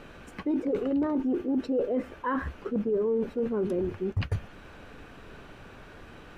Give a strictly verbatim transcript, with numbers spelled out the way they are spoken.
Bitte immer die U T F acht Kodierung zu verwenden.